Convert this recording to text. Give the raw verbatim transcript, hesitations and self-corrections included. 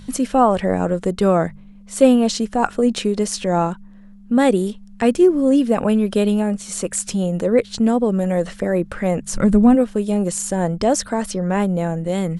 Nancy followed her out of the door, saying as she thoughtfully chewed a straw, "Muddy, I do believe that when you're getting on to sixteen, the rich nobleman or the fairy prince or the wonderful youngest son does cross your mind now and then."